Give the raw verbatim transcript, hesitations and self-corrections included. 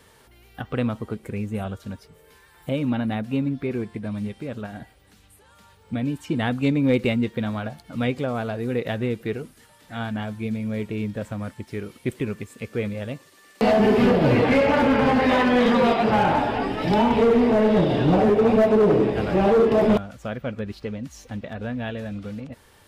అప్పుడే మాకు ఒక క్రేజీ ఆలోచన వచ్చింది, హే మన న్యాప్ గేమింగ్ పేరు పెట్టిద్దామని చెప్పి అట్లా మనీ ఇచ్చి న్యాప్ గేమింగ్ వైటీ అని చెప్పినామాట. మైక్లో వాళ్ళు అది కూడా అదే చెప్పారు, న్యాప్ గేమింగ్ వైటీ ఇంత సమర్పించారు, ఫిఫ్టీ రూపీస్ ఎక్కువ ఏమి ఇవ్వాలి. సారీ ఫర్ ద డిస్టర్బెన్స్, అంటే అర్థం కాలేదనుకోండి.